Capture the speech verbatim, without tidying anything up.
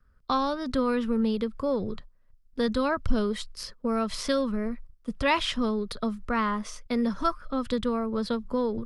All the doors were made of gold. The doorposts were of silver, the thresholds of brass, and the hook of the door was of gold.